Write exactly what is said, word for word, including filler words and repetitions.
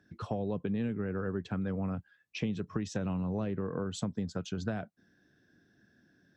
call up an integrator every time they want to change a preset on a light or, or something such as that.